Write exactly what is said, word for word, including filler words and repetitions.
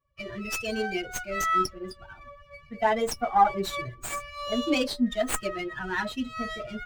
and understanding notes goes into it as well. But that is for all instruments. The information just given allows you to put the